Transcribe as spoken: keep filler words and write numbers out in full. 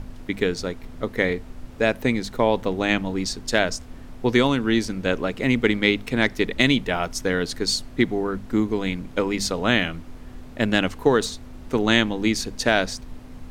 because, like, okay, that thing is called the Lamb-Elisa test. Well, the only reason that, like, anybody made connected any dots there is because people were Googling Elisa Lam. And then, of course, the Lamb-Elisa test